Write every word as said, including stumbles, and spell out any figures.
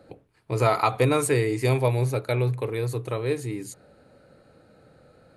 O sea, apenas se hicieron famosos acá los corridos otra vez y